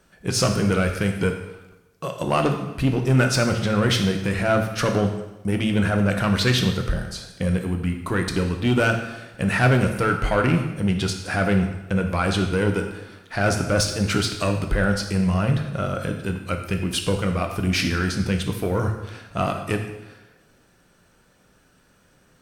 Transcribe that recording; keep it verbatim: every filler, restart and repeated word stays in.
It's something that I think that a lot of people in that sandwich generation, they, they have trouble maybe even having that conversation with their parents. And it would be great to be able to do that. And having a third party, I mean, just having an advisor there that has the best interest of the parents in mind. Uh, it, it, I think we've spoken about fiduciaries and things before. Uh, it